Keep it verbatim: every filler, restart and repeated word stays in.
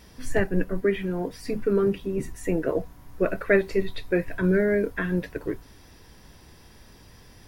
All seven original Super Monkeys single were accredited to both Amuro and the group.